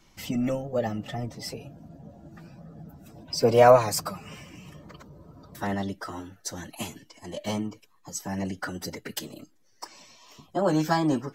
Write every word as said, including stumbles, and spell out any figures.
if you know what I'm trying to say. So the hour has come, finally come to an end, and the end has finally come to the beginning. And when you find a